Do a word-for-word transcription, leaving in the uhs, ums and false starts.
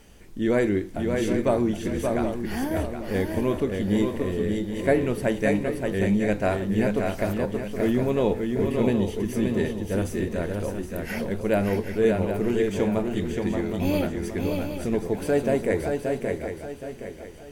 いわゆるいわゆるシルバーウィークですが、えー、この時に、えー、光の祭典、えー、新潟港ピカというものを去年に引き継いでやらせていただくと、えー、これはあの例のプロジェクションマッピングというものなんですけど、その国際大会が